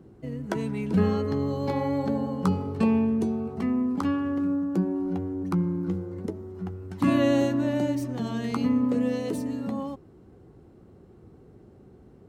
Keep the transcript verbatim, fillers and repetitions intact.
De mi lado. Lleves la impresión.